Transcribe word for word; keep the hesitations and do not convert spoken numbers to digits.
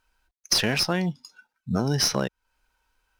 Seriously? None of these, like...